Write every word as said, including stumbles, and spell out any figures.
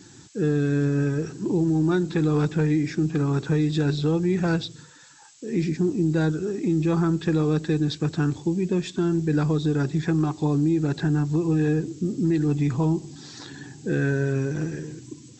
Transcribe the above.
عموما تلاوت‌های ایشون تلاوت‌های جذابی هست. ایشون در اینجا هم تلاوت نسبتاً خوبی داشتن به لحاظ ردیف مقامی و تنوع ملودی ها